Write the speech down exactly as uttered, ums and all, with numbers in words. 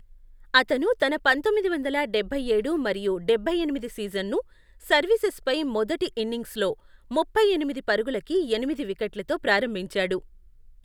అతను తన పంతొమ్మిది వందల డబ్బై ఏడు మరియు డబ్బై ఎనిమిది సీజన్ను సర్వీసెస్పై మొదటి ఇన్నింగ్స్లో ముప్పై ఎనిమిది పరుగులకి ఎనిమిది వికెట్లతో ప్రారంభించాడు.